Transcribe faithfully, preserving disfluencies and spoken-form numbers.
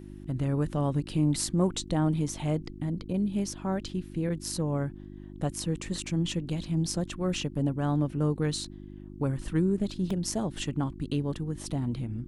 And therewithal the king smote down his head, and in his heart he feared sore that Sir Tristram should get him such worship in the realm of Logres, wherethrough that he himself should not be able to withstand him.